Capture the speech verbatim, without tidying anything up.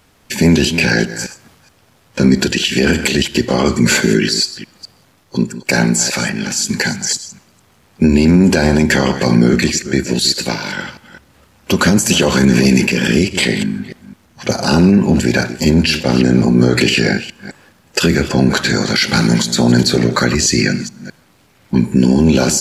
Befindlichkeit, damit du dich wirklich geborgen fühlst und ganz fallen lassen kannst. Nimm deinen Körper möglichst bewusst wahr. Du kannst dich auch ein wenig regeln oder an- und wieder entspannen, um mögliche Triggerpunkte oder Spannungszonen zu lokalisieren. Und nun lass